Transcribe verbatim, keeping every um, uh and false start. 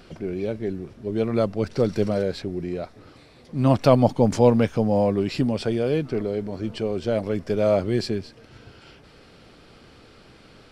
La prioridad que el gobierno le ha puesto al tema de la seguridad. No estamos conformes, como lo dijimos ahí adentro, y lo hemos dicho ya en reiteradas veces.